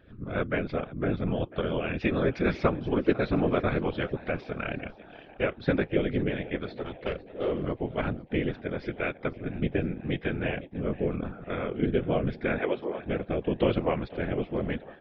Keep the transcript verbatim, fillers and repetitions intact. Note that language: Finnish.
bensa, bensamoottorilla, niin siinä on itse asiassa suurin piirtein saman verran hevosia kuin tässä näin. Ja, ja sen takia olikin mielenkiintoista että joku vähän fiilistellä sitä, että miten, miten ne joku, yhden valmistajan hevosvoimat vertautuu toisen valmistajan hevosvoimiin